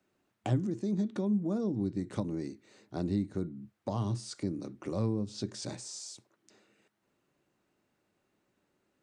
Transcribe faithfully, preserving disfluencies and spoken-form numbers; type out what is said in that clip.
Everything had gone well with the economy, and he could bask in the glow of success.